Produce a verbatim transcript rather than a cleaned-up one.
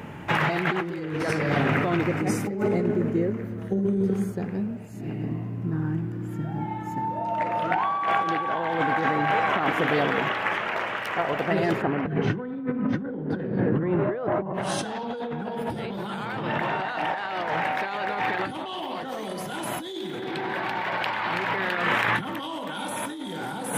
Ending gear. Going to get this ending gear. Seven, seven, nine, seven, seven. So we get all of the giving prompts available. Uh oh, the band's coming. Green drill team. Green drill team. Charlotte, North Carolina. Charlotte, North Carolina. Come on, girls, I see you. Come on, I see you. I